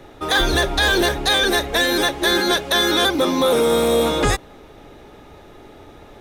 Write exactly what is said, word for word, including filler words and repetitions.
Elle, elle, elle, elle, elle, elle, elle, maman.